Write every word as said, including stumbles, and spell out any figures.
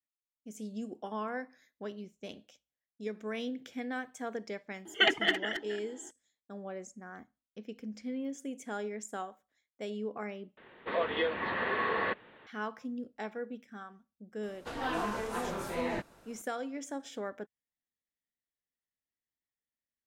You see, you are what you think. Your brain cannot tell the difference between what is and what is not. If you continuously tell yourself that you are a audience, how can you ever become good? You sell yourself short, but